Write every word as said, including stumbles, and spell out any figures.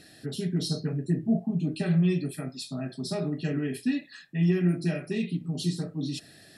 aperçu que ça permettait beaucoup de calmer, de faire disparaître ça. Donc il y a l'E F T et il y a le T A T qui consiste à positionner